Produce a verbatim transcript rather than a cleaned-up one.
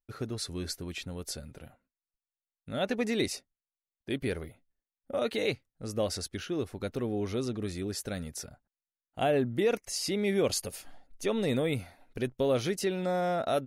выходу с выставочного центра. «Ну а ты поделись». «Ты первый». «Окей», — сдался Спешилов, у которого уже загрузилась страница. «Альберт Семиверстов. Темный иной. Предположительно, от